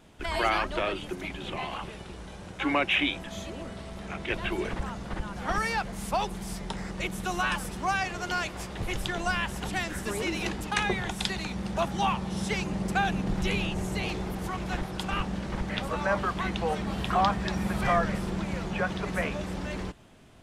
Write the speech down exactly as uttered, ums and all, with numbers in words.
The crowd does, the meat is off. Too much heat. Now get to it. Hurry up, folks! It's the last ride of the night! It's your last chance to see the entire city of Washington, D C from the top! Remember, people, caution's the target. Just the bait.